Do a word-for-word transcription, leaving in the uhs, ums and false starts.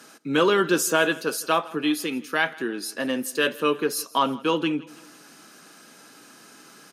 Miller decided to stop producing tractors and instead focus on building